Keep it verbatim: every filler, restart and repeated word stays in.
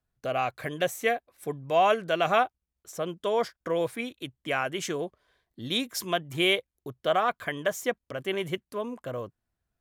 उत्तराखण्डस्य फुट्बाल्दलः सन्तोष्ट्रोफी इत्यादिषु लीग्स्मध्ये उत्तराखण्डस्य प्रतिनिधित्वं करोति।